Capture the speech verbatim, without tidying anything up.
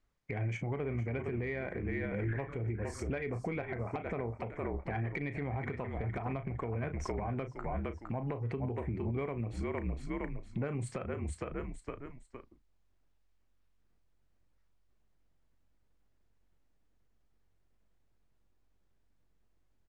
يعني مش مجرد مش المجالات مجرد اللي هي المجالات اللي هي الراقيه دي بس، الراقية لا يبقى بس، كل لا حاجه يبقى كل حتى لو حاجة حتى الطبخ. لو يعني الطبخ. اكن في محاكي يعني طبخ، كأن انت في عندك محاكي طبخ، انت مكونات عندك وعندك مكونات وعندك مطبخ بتطبخ مطبخ فيه بتطبخ وتجرب فيه نفسك. وتجرب نفسك. ده ده المستقبل. المستقبل، ده المستقبل، ده المستقبل.